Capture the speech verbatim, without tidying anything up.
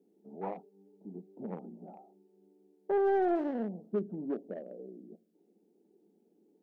Vois qu'il est terrorisant. Oh, c'est toujours pareil.